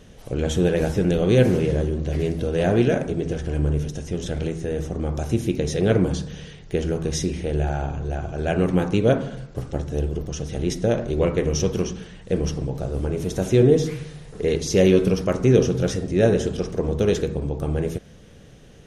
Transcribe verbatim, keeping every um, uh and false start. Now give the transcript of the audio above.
la subdelegación de gobierno y el Ayuntamiento de Ávila, y mientras que la manifestación se realice de forma pacífica y sin armas, que es lo que exige la, la, la normativa por parte del Grupo Socialista, igual que nosotros hemos convocado manifestaciones, eh, si hay otros partidos, otras entidades, otros promotores que convocan manifestaciones,